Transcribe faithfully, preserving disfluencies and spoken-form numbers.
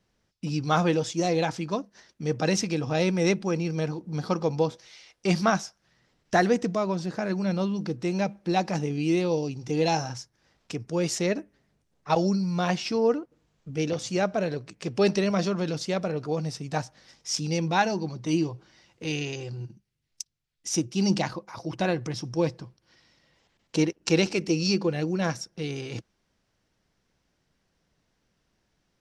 y más velocidad de gráficos, me parece que los A M D pueden ir mejor con vos. Es más, tal vez te pueda aconsejar alguna notebook que tenga placas de video integradas, que puede ser aún mayor velocidad para lo que, que pueden tener mayor velocidad para lo que vos necesitas. Sin embargo, como te digo, eh, se tienen que aj- ajustar al presupuesto. ¿Quer- ¿Querés que te guíe con algunas eh,